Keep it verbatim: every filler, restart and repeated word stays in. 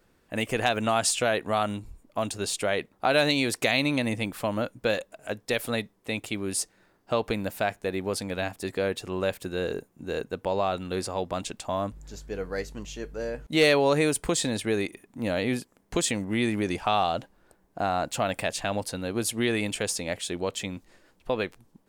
and he could have a nice straight run onto the straight. I don't think he was gaining anything from it, but I definitely think he was helping the fact that he wasn't going to have to go to the left of the, the, the bollard and lose a whole bunch of time. Just a bit of racemanship there. Yeah, well, he was pushing his really, you know, he was pushing really, really hard, uh, trying to catch Hamilton. It was really interesting actually watching. Probably